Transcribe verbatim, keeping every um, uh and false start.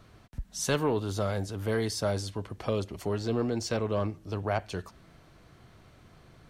Several designs of various sizes were proposed before Zimmermann settled on the Raptor.